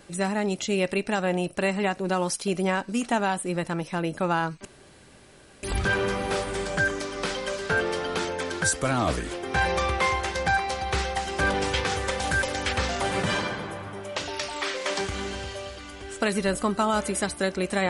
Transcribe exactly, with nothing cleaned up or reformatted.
V zahraničí je pripravený prehľad udalostí dňa. Víta vás Iveta Michalíková. Správy. V prezidentskom paláci sa stretli traja